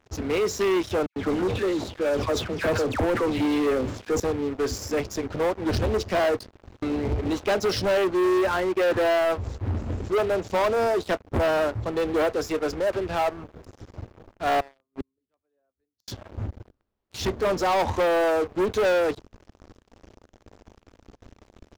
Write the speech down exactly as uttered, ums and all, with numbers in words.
mäßig und gemütlich, fast schon kleiner Boot um die vierzehn bis sechzehn Knoten Geschwindigkeit. Nicht ganz so schnell wie einige der Führenden vorne. Ich habe äh, von denen gehört, dass sie etwas mehr Wind haben. Äh, ich hoffe, der Wind schickt uns auch äh, gute